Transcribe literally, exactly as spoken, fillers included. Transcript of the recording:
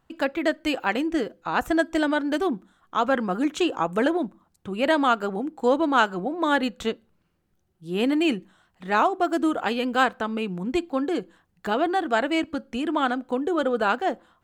கட்டிடத்தை அடைந்து ஆசனத்தில் அமர்ந்ததும் அவர் மகிழ்ச்சி அவ்வளவும் துயரமாகவும் கோபமாகவும் மாறிற்று. ஏனெனில் ராவ் பகதூர் ஐயங்கார் தம்மை முந்திக் கொண்டு கவர்னர் வரவேற்பு தீர்மானம் கொண்டு வருவதாக